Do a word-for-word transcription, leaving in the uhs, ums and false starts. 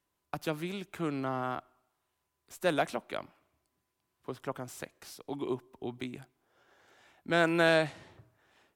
att jag vill kunna ställa klockan på klockan sex och gå upp och be. Men eh,